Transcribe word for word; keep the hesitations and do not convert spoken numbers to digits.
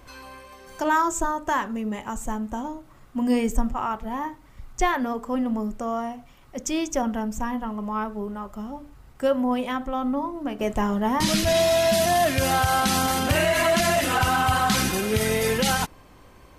กล่าวซาตะมีแม่อาสามเต้ามึงเงยสัมผัสระจ้าโนโคยนมือตัวจีจอนรำซ้ายรองละมอยบูนอก็เกิดมวยอัปลอนุ่งไม่แก่เต่าระ